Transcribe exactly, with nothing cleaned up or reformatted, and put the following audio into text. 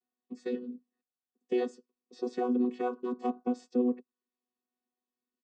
Dels Socialdemokraterna tappar stort